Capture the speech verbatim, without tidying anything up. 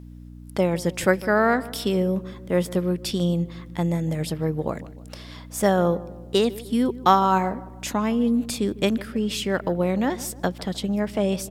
There's a trigger or cue, there's the routine, and then there's a reward. So if you are trying to increase your awareness of touching your face,